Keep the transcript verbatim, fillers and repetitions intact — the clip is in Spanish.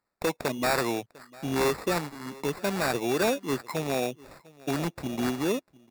poco amargo, y esa, esa amargura es como un equilibrio